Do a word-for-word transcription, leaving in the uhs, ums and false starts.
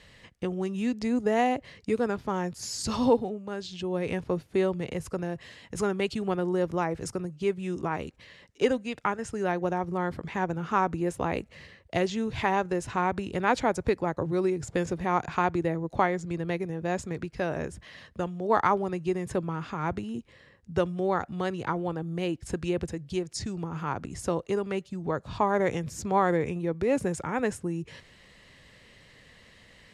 And when you do that, you're going to find so much joy and fulfillment. It's going to, it's going to make you want to live life. It's going to give you like, it'll give, honestly, like what I've learned from having a hobby is like, as you have this hobby, and I tried to pick like a really expensive ho- hobby that requires me to make an investment, because the more I want to get into my hobby, the more money I want to make to be able to give to my hobby. So it'll make you work harder and smarter in your business, honestly.